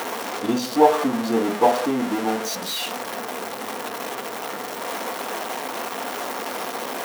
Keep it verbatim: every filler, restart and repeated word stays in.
L'histoire que vous avez portée est démentie.